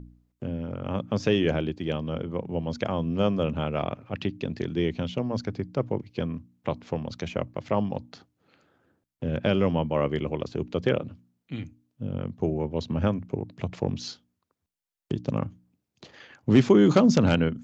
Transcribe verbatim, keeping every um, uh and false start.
Han säger ju här lite grann vad man ska använda den här artikeln till. Det är kanske om man ska titta på vilken plattform man ska köpa framåt. Eller om man bara vill hålla sig uppdaterad mm. på vad som har hänt på plattformsbitarna. Och vi får ju chansen här nu